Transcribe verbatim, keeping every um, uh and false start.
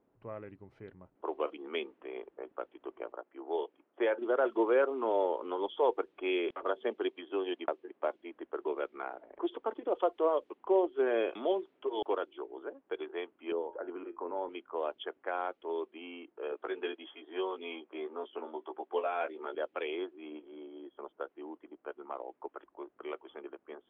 Attuale riconferma. Probabilmente è il partito che avrà più voti. Se arriverà al governo non lo so, perché avrà sempre bisogno di altri partiti per governare. Questo partito ha fatto cose molto coraggiose, per esempio a livello economico ha cercato di eh, prendere decisioni che non sono molto popolari, ma le ha presi, sono stati utili per il Marocco, per, per la questione delle pensioni.